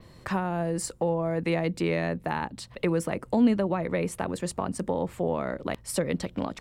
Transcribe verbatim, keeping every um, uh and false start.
cause, or the idea that it was like only the white race that was responsible for like certain technological